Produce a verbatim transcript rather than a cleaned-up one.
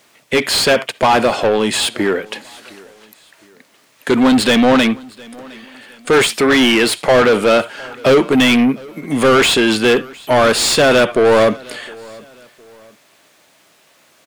except by the Holy Spirit. Good Wednesday morning. Verse three is part of the opening verses that are a setup or a